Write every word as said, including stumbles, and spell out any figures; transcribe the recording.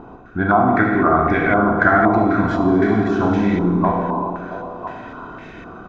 Le navi catturate erano cariche di considerevoli somme in oro.